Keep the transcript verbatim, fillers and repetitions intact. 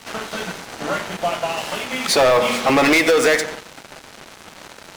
So I'm going to need those extra